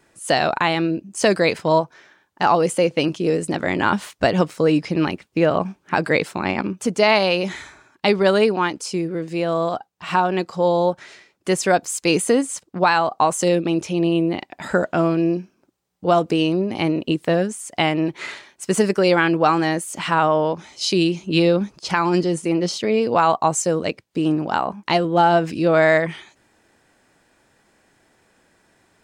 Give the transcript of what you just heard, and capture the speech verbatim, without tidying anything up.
So I am so grateful. I always say thank you is never enough, but hopefully you can like feel how grateful I am. Today, I really want to reveal how Nicole disrupts spaces while also maintaining her own well-being and ethos, and specifically around wellness, how she, you, challenges the industry while also like being well. I love your